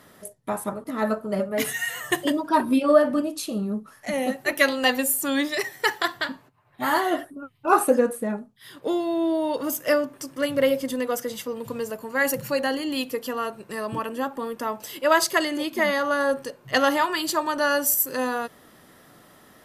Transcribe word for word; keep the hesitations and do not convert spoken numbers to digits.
passar muita raiva com neve, mas quem nunca viu é bonitinho. É, aquela neve suja. Ah, nossa, Deus do céu. O, eu t- lembrei aqui de um negócio que a gente falou no começo da conversa, que foi da Lilica, que ela, ela mora no Japão e tal. Eu acho que a Lilica, ela, ela realmente é uma das. ah,